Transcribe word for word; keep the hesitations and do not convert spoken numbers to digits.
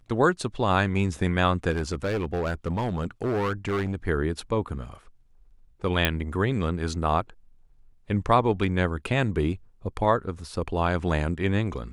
The word supply means the amount that is available at the moment or during the period spoken of. The land in Greenland is not, and probably never can be, a part of the supply of land in England.